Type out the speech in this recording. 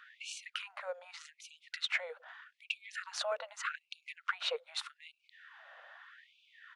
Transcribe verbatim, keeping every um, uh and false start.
He's a king who amuses himself, it is true, but he has had a sword in his hand and can appreciate useful men.